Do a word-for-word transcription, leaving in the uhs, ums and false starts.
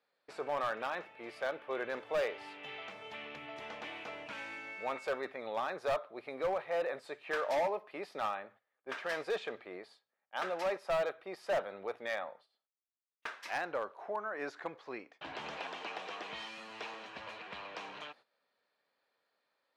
on our ninth piece and put it in place. Once everything lines up, we can go ahead and secure all of piece nine, the transition piece, and the right side of piece seven with nails. And our corner is complete.